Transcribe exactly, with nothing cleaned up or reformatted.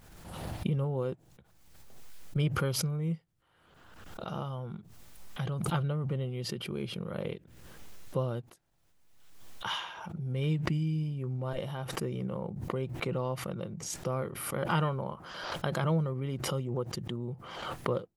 You know what? Me personally, um, I don't. I've never been in your situation, right? But maybe you might have to, you know, break it off and then start fresh. I don't know. Like, I don't want to really tell you what to do, but